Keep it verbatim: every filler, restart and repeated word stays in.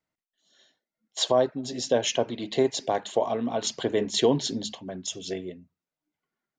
Zweitens ist der Stabilitätspakt vor allem als Präventionsinstrument zu sehen.